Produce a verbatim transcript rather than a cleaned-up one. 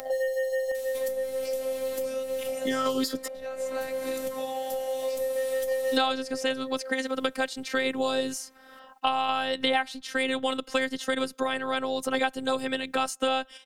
Yo, it's with No, I was just gonna say what's crazy about the McCutchen trade was uh, they actually traded one of the players they traded was Brian Reynolds, and I got to know him in Augusta.